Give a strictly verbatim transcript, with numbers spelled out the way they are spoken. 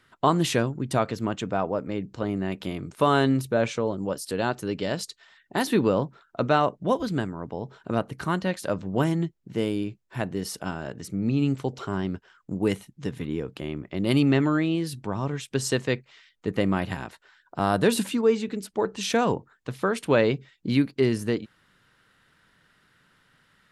On the show, we talk as much about what made playing that game fun, special, and what stood out to the guest, as we will about what was memorable about the context of when they had this uh, this meaningful time with the video game, and any memories, broad or specific, that they might have. Uh, there's a few ways you can support the show. The first way you is that